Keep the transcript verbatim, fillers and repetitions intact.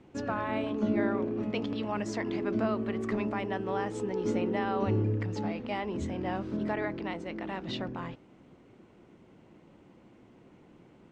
It's by and you're thinking you want a certain type of boat, but it's coming by nonetheless, and then you say no, and it comes by again, and you say no. You gotta recognize it, gotta have a sharp eye.